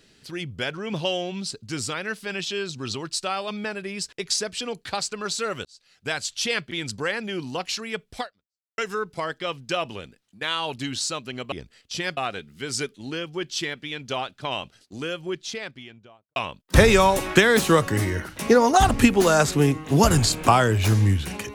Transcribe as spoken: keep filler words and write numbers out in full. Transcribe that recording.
Three-bedroom homes, designer finishes, resort-style amenities, exceptional customer service. That's Champion's brand new luxury apartment. River Park of Dublin. Now do something about it. Champion. Visit live with champion dot com. live with champion dot com. Hey, y'all. Darius Rucker here. You know, a lot of people ask me, what inspires your music?